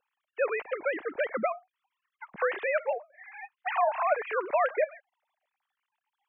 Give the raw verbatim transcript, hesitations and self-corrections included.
Doing something to think about. For example, how hot is your market?